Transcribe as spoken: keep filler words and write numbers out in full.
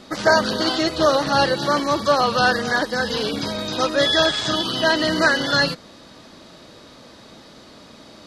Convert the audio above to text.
وقتی که تو حرفمو باور نداری، تو به جز سوختن من مگه